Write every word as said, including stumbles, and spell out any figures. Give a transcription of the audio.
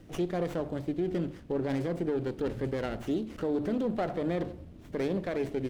Cei care s-au constituit în organizații de udători, federații, căutând un partener străin care este